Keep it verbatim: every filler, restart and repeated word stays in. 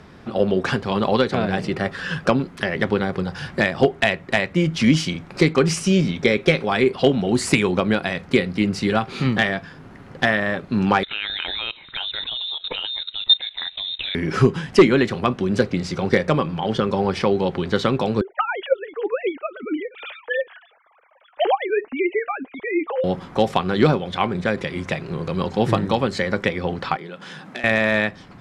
我冇跟台灣，我都係尋日第一次聽。咁誒一般啦，一般啦。誒好誒誒啲主持即係嗰啲司儀嘅 get 位好唔好笑咁樣？誒見仁見智啦。誒誒唔係。即係如果你從翻本質件事講，其實今日唔係好想講個 show 個本質，想講佢帶出嚟嗰個氣氛係乜嘢？我以為自己寫翻自己個嗰份啊，如果係黃炒明真係幾勁喎，咁樣嗰份嗰份寫得幾好睇啦，誒。